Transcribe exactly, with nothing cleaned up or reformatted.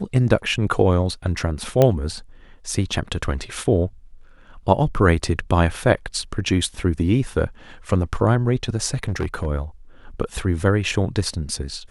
induction coils and transformers, see chapter twenty-four, are operated by effects produced through the ether from the primary to the secondary coil, but through very short distances.